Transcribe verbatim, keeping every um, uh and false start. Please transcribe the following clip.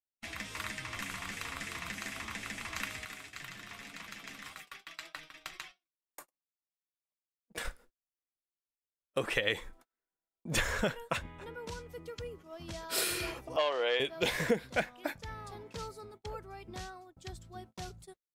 Okay. All right.